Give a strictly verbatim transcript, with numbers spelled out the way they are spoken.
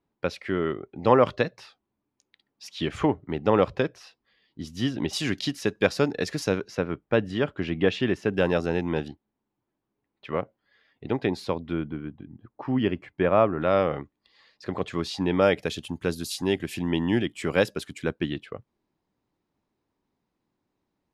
Parce que dans leur tête, ce qui est faux, mais dans leur tête, ils se disent: «Mais si je quitte cette personne, est-ce que ça v ça veut pas dire que j'ai gâché les sept dernières années de ma vie?» Tu vois? Et donc tu as une sorte de de de de coup irrécupérable là, heu, c'est comme quand tu vas au cinéma et que tu achètes une place de ciné et que le film est nul et que tu restes parce que tu l'as payé, tu vois?